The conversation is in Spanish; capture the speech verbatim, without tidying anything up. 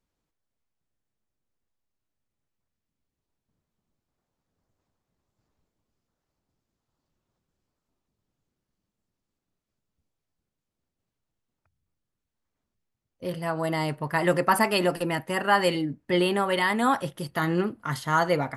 Es la buena época. Lo que pasa que lo que me aterra del pleno verano es que están allá de vacaciones.